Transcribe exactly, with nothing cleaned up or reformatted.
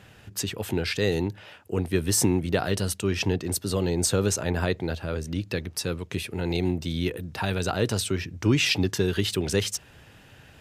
siebzig offene Stellen und wir wissen, wie der Altersdurchschnitt insbesondere in Serviceeinheiten da teilweise liegt. Da gibt es ja wirklich Unternehmen, die teilweise Altersdurchschnitte Richtung sechzig